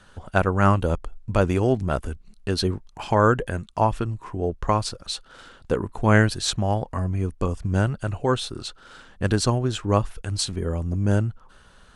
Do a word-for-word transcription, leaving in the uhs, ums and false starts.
at a roundup by the old method is a hard and often cruel process that requires a small army of both men and horses, and is always rough and severe on the men,